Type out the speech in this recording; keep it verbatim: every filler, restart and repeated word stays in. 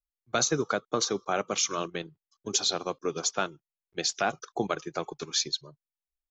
Va ser educat pel seu pare personalment, un sacerdot protestant, més tard convertit al catolicisme.